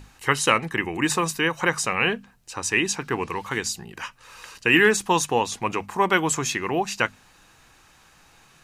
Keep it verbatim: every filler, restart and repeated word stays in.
결산 그리고 우리 선수들의 활약상을 자세히 살펴보도록 하겠습니다. 자, 일요일 스포츠 스포츠 먼저 프로배구 소식으로 시작.